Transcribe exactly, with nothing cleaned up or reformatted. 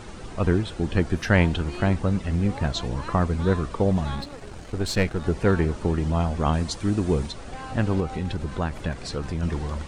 Others will take the train to the Franklin and Newcastle or Carbon River coal mines for the sake of the thirty or forty mile rides through the woods and a look into the black depths of the underworld.